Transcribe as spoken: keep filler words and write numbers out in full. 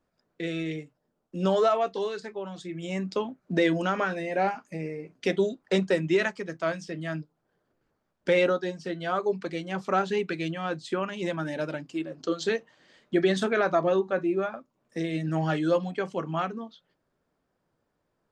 eh, no daba todo ese conocimiento de una manera eh, que tú entendieras que te estaba enseñando, pero te enseñaba con pequeñas frases y pequeñas acciones y de manera tranquila. Entonces, yo pienso que la etapa educativa eh, nos ayuda mucho a formarnos